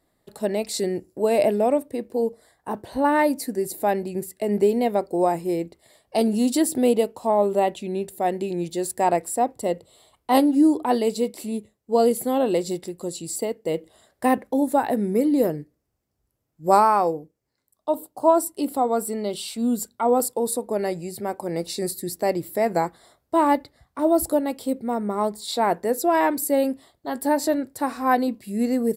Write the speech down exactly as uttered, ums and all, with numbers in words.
connection where a lot of people apply to these fundings and they never go ahead, and you just made a call that you need funding, you just got accepted, and you allegedly, well, it's not allegedly because you said that, got over a million. Wow. Of course, if I was in the shoes, I was also gonna use my connections to study further, but I was gonna keep my mouth shut. That's why I'm saying Natasha Thahane Beauty with